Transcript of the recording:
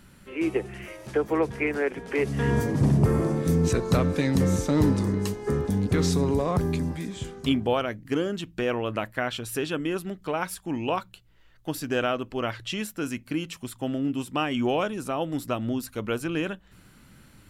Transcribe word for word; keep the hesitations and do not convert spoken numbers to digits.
Gíria, então eu coloquei no L P. Você tá pensando que eu sou Loki, bicho? Embora a grande pérola da caixa seja mesmo um clássico Loki, considerado por artistas e críticos como um dos maiores álbuns da música brasileira,